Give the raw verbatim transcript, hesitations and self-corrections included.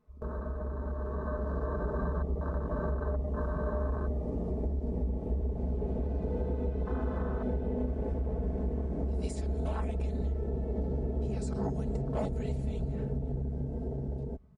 This American, he has ruined everything.